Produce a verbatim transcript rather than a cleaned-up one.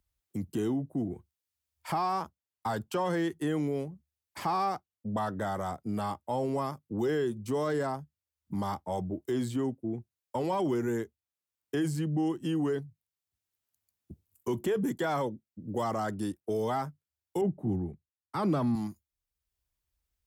nke ukwuu. Ha achọghị ịnwụ. Ha gbagara n'ọnwa wee jụọ ya ma ọ bụ eziokwu. Ọnwa were ezigbo iwe. Oke bekee ahụ gwara gị ụgha, o kwuru. Ana m